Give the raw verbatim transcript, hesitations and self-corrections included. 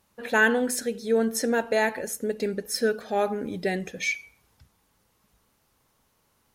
Planungsregion Zimmerberg ist mit dem Bezirk Horgen identisch.